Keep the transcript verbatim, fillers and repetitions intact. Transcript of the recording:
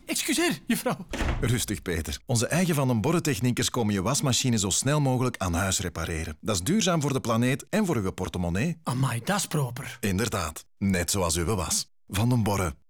Excuseer, juffrouw. Rustig, Peter. Onze eigen Van den Borre-techniekers komen je wasmachine zo snel mogelijk aan huis repareren. Dat is duurzaam voor de planeet en voor uw portemonnee. Amai, dat is proper. Inderdaad. Net zoals uw was. Van den Borre.